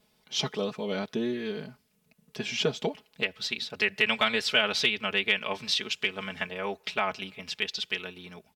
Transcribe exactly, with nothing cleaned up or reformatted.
så glad for at være. Det, det synes jeg er stort. Ja, præcis. Og det, det er nogle gange lidt svært at se, når det ikke er en offensiv spiller, men han er jo klart ligaens bedste spiller lige nu.